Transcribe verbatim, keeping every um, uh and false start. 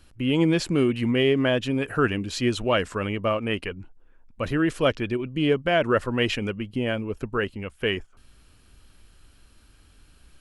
Being in this mood, you may imagine it hurt him to see his wife running about naked, but he reflected it would be a bad reformation that began with the breaking of faith.